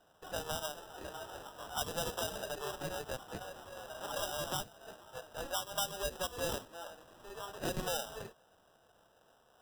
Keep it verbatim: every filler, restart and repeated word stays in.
anymore.